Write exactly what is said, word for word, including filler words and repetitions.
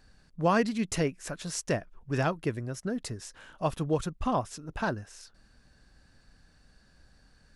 Why did you take such a step without giving us notice, after what had passed at the palace?"